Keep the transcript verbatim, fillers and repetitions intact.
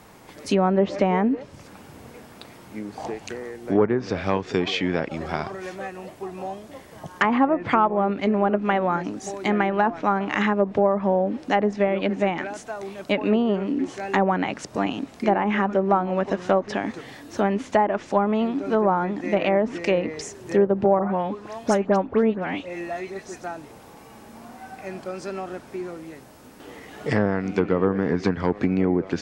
Do you understand? What is the health issue that you have? I have a problem in one of my lungs. In my left lung, I have a borehole that is very advanced. It means, I want to explain, that I have the lung with a filter. So instead of forming the lung, the air escapes through the borehole, so I don't breathe right. And the government isn't helping you with this